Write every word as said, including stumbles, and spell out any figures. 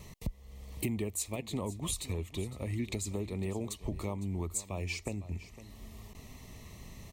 In der zweiten Augusthälfte erhielt das Welternährungsprogramm nur zwei Spenden.